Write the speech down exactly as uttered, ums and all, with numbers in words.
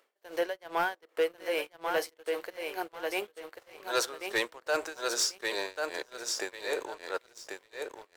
Atender las llamadas depende de la situación que tengan, de la situación que tengan. Las cosas que es importante, las cosas que es importante, es tener un